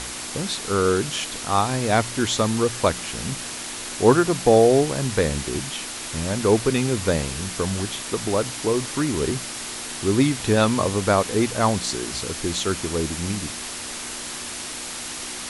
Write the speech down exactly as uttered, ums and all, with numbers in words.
Thus urged, I, after some reflection, ordered a bowl and bandage, and opening a vein from which the blood flowed freely, relieved him of about eight ounces of his circulating medium.